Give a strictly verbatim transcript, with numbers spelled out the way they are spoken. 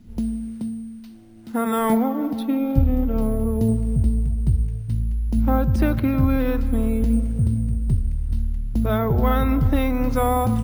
And I want you to know I took it with me that when things are